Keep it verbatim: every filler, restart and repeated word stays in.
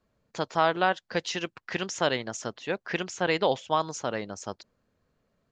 Tatarlar kaçırıp Kırım Sarayı'na satıyor. Kırım Sarayı da Osmanlı Sarayı'na satıyor.